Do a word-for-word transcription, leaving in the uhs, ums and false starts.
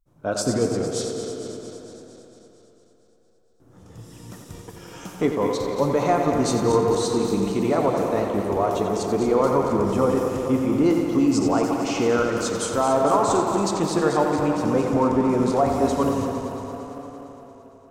That's the good news. Hey folks, on behalf of this adorable sleeping kitty, I want to thank you for watching this video. I hope you enjoyed it. If you did, please like, share, and subscribe. And also, please consider helping me to make more videos like this one.